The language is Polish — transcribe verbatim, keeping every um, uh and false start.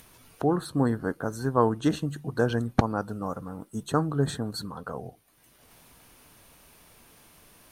"Puls mój wykazywał dziesięć uderzeń ponad normę i ciągle się wzmagał."